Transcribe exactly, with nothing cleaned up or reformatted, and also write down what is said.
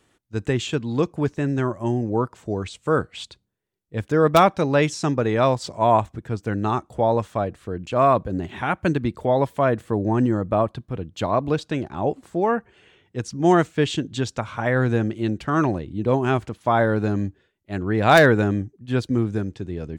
that they should look within their own workforce first. If they're about to lay somebody else off because they're not qualified for a job and they happen to be qualified for one you're about to put a job listing out for, it's more efficient just to hire them internally. You don't have to fire them and rehire them, just move them to the other